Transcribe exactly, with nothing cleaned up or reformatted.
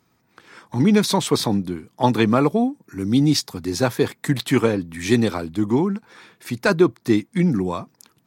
En mille neuf cent soixante-deux, André Malraux, le ministre des Affaires culturelles du général de Gaulle, fit adopter une loi